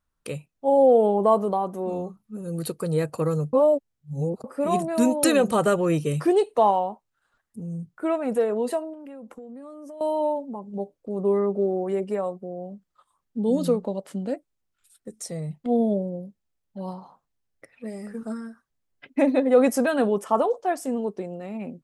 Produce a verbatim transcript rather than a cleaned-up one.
어, 나도, 어, 나도. 무조건 예약 걸어놓고, 어, 어, 이게 눈 뜨면 그러면, 바다 보이게. 그니까. 음, 그러면 이제 오션뷰 보면서 막 먹고 놀고 얘기하고. 너무 좋을 음, 것 같은데? 그치. 어. 와. 그래, 그, 아, 여기 주변에 뭐 자전거 탈 수 있는 것도 있네.